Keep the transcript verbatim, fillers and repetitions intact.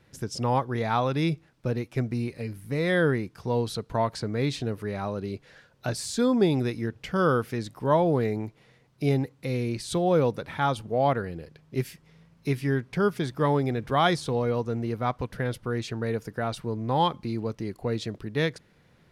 That's not reality, but it can be a very close approximation of reality, assuming that your turf is growing in a soil that has water in it. If if your turf is growing in a dry soil, then the evapotranspiration rate of the grass will not be what the equation predicts.